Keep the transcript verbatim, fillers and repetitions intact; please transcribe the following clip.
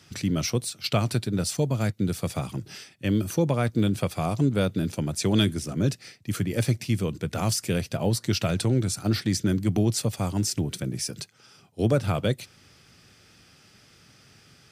Klimaschutz startet in das vorbereitende Verfahren. Im vorbereitenden Verfahren werden Informationen gesammelt, die für die effektive und bedarfsgerechte Ausgestaltung des anschließenden Gebotsverfahrens notwendig sind. Robert Habeck